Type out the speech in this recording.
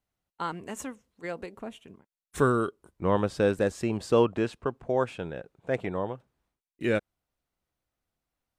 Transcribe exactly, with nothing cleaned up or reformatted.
Um, that's a real big question mark. For Norma says that seems so disproportionate. Thank you, Norma. Yeah.